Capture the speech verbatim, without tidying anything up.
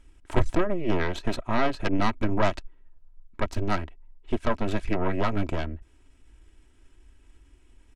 For thirty years his eyes had not been wet, but tonight he felt as if he were young again.